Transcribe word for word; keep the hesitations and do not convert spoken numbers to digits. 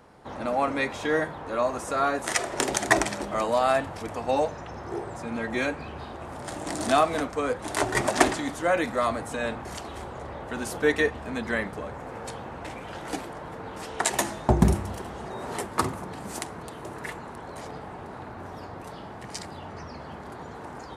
And I want to make sure that all the sides are aligned with the hole, so in there good. Now I'm going to put my two threaded grommets in for the spigot and the drain plug.